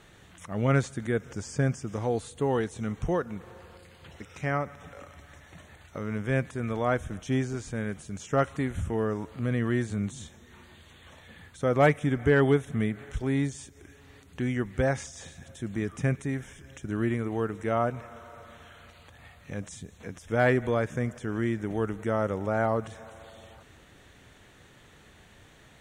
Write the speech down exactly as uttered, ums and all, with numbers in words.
I want us to get the sense of the whole story. It's an important account of an event in the life of Jesus, and it's instructive for many reasons. So I'd like you to bear with me. Please do your best to be attentive to the reading of the Word of God. It's, it's valuable, I think, to read the Word of God aloud.